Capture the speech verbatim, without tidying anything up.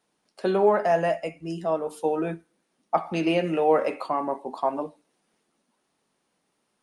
Tá leabhar eile ag Mícheál Ó Foghlú, ach níl aon leabhar ag Cormac Ó Conaill.